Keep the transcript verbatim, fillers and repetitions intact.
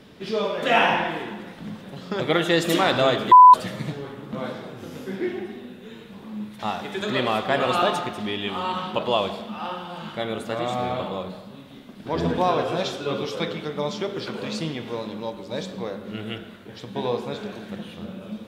Ну, короче, я снимаю, давайте. А, Клима, а камера статика тебе или поплавать? Камера статичная или поплавать? Можно плавать, знаешь, потому что такие, когда он шлепает, чтобы трясение было немного, знаешь, такое? Чтобы было, знаешь, такое хорошо.